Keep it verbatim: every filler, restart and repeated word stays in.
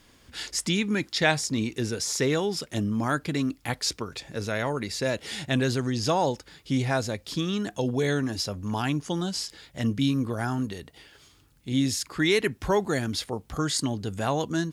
Steve McChesney is a sales and marketing expert, as I already said, and as a result, he has a keen awareness of mindfulness and being grounded. He's created programs for personal development